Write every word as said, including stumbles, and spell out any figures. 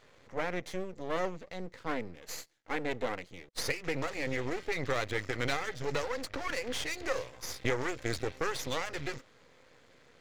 gratitude, love, and kindness. I'm Ed Donahue. Save big money on your roofing project at Menards with Owens Corning Shingles. Your roof is the first line of defense.